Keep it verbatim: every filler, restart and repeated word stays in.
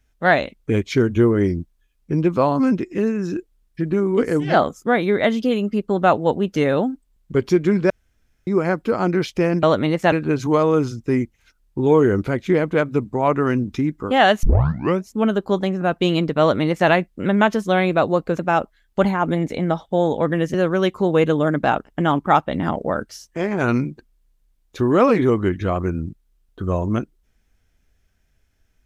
right that you're doing. And development is to do it's sales, right? You're educating people about what we do, but to do that, you have to understand development it's that- it as well as the lawyer. In fact, you have to have the broader and deeper. Yeah, that's, that's one of the cool things about being in development is that I, I'm not just learning about what goes about what happens in the whole organization. It's a really cool way to learn about a nonprofit and how it works. And to really do a good job in development,